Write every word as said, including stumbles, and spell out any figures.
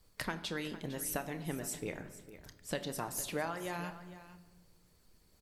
country in the southern hemisphere, such as Australia,